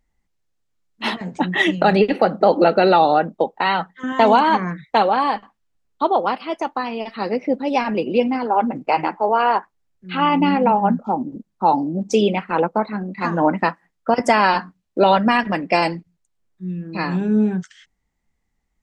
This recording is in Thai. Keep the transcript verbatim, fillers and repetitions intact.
ไม่ไหวจริงตอนนี้ฝนตกแล้วก็ร้อนอบอ้าวๆใช่แต่ว่าค่ะแต่ว่าเขาบอกว่าถ้าจะไปอะค่ะก็คือพยายามหลีกเลี่ยงหน้าร้อนเหมือนกันนะเพราะว่าอืถ้าหน้าร้อนขมองของจีนนะคะแล้วก็ทางทางโน้นค่ะนะคะก็จะร้อนมากเหมือนกันอืค่ะม